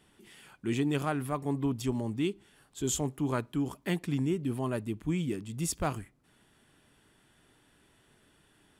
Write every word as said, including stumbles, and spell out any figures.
Le général Wagondo Diomandé se sont tour à tour inclinés devant la dépouille du disparu.